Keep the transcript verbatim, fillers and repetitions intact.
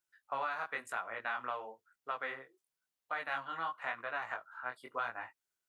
เพราะว่าถ้าเป็นสระว่ายน้ำเรา เราไปว่ายน้ำข้างนอกแทนก็ได้ครับ ถ้าคิดว่านะ